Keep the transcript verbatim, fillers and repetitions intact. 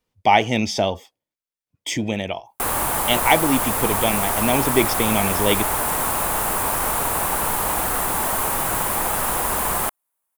by himself to win it all. And I believe he could have done that. And that was a big stain on his legacy.